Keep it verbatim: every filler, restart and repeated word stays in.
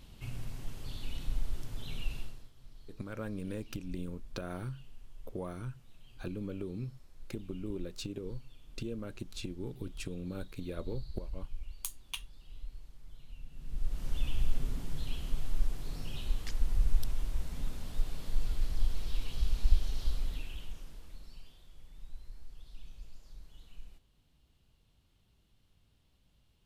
ma rangine kilingo tar, kwar, alum alum ki blue lacido tye ma kicibo ocung ma kiyabo woko.